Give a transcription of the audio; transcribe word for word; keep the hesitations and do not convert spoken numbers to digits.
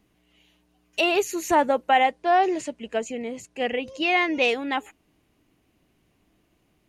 Es usado para todas las aplicaciones que requieran de una